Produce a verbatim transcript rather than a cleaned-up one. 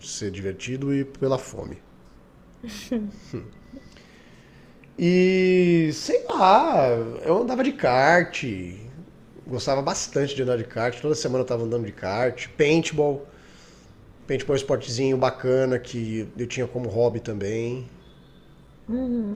ser divertido e pela fome. E, sei lá, eu andava de kart, gostava bastante de andar de kart, toda semana eu tava andando de kart, paintball, paintball é um esportezinho bacana que eu tinha como hobby também. Uhum.